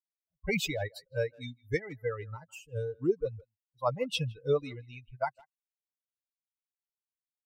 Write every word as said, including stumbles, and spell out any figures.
appreciate uh, you very, very much. Uh, Ruben, as I mentioned earlier in the introduction,